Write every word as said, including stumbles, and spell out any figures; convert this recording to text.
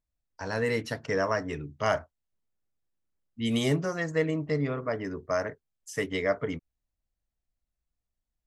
A la derecha queda Valledupar. Viniendo desde el interior, Valledupar se llega primero.